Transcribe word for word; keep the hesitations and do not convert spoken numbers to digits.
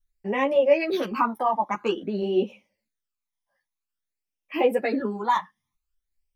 หน้านี้ก็ยังเห็นทำตัวปกติดี ใครจะไปรู้ล่ะ